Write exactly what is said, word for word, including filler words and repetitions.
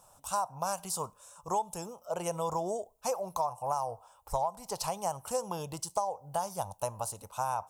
ภาพมากที่สุดรวมถึงเรียนรู้ให้องค์กรของเราพร้อมที่จะใช้งานเครื่องมือดิจิทัลได้อย่างเต็มประสิทธิภาพ